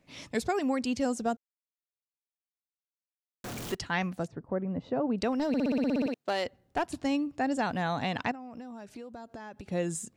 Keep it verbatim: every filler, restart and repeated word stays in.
There's probably more details about the time of us recording the show. We don't know, but that's a thing that is out now, and I don't know how I feel about that because